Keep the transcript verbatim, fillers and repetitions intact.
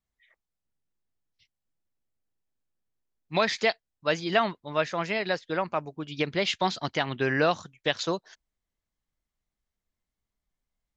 Moi, je t'ai... Vas-y, là, on, on va changer, là, parce que là, on parle beaucoup du gameplay, je pense, en termes de lore du perso.